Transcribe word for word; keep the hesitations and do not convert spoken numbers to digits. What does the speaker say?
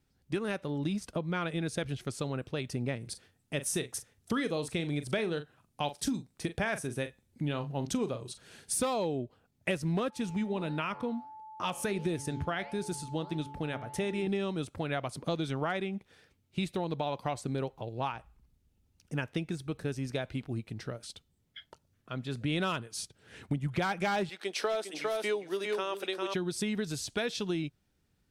Dylan had the least amount of interceptions for someone that played ten games at six. Three of those came against Baylor off two tip passes that, you know, on two of those. So as much as we want to knock him, I'll say this in practice. This is one thing that was pointed out by Teddy and him. It was pointed out by some others in writing. He's throwing the ball across the middle a lot. And I think it's because he's got people he can trust. I'm just being honest. When you got guys you can trust, you can and trust, you feel you really feel confident really com- with your receivers, especially